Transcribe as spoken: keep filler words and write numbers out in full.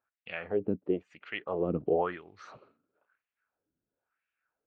Yeah, I heard that they secrete a lot of oils.